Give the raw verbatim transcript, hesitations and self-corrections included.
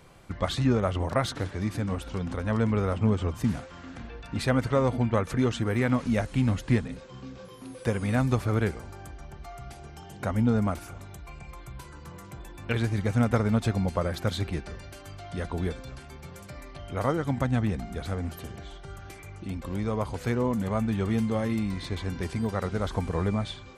el pasillo de las borrascas que dice nuestro entrañable hombre de las nubes Olcina, y se ha mezclado junto al frío siberiano y aquí nos tiene, terminando febrero, camino de marzo. Es decir, que hace una tarde-noche como para estarse quieto y a cubierto. La radio acompaña bien, ya saben ustedes. Incluido bajo cero, nevando y lloviendo, hay sesenta y cinco carreteras con problemas